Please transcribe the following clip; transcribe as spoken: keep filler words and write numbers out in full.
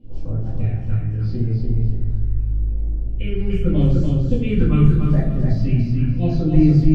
It is the most, to me, the most effective scene, possibly